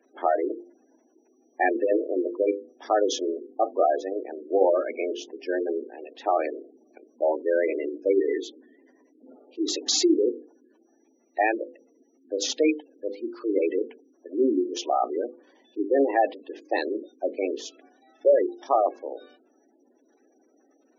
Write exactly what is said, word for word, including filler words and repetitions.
party, and then in the great partisan uprising and war against the German and Italian and Bulgarian invaders, he succeeded, and the state that he created, the new Yugoslavia, he then had to defend against very powerful